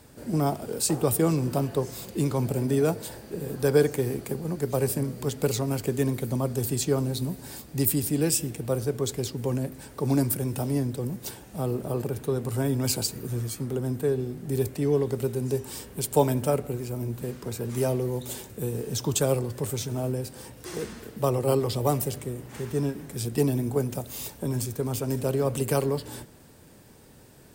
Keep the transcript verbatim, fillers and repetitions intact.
Una situación un tanto incomprendida eh, de ver que, que, bueno, que parecen pues, personas que tienen que tomar decisiones, ¿no?, difíciles, y que parece pues, que supone como un enfrentamiento, ¿no?, al, al resto de profesionales, y no es así. Es decir, simplemente el directivo lo que pretende es fomentar precisamente pues, el diálogo, eh, escuchar a los profesionales, eh, valorar los avances que, que, tienen, que se tienen en cuenta en el sistema sanitario, aplicarlos